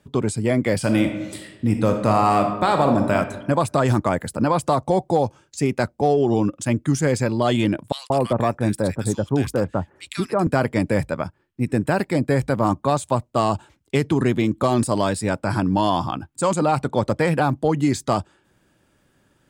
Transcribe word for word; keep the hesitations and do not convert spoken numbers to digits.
kulttuurissa Jenkeissä, niin, niin tota, päävalmentajat, ne vastaa ihan kaikesta. Ne vastaa koko siitä koulun, sen kyseisen lajin valtarakenteesta, siitä suhteesta. Mikä on tärkein tehtävä? Niiden tärkein tehtävä on kasvattaa eturivin kansalaisia tähän maahan. Se on se lähtökohta. Tehdään pojista